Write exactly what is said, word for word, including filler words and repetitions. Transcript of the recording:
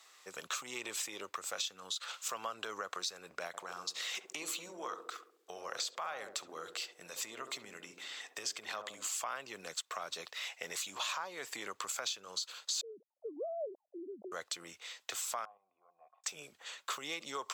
and creative theater professionals from underrepresented backgrounds. If you work or aspire to work in the theater community, this can help you find your next project. And if you hire theater professionals, directory to find your next team. Create your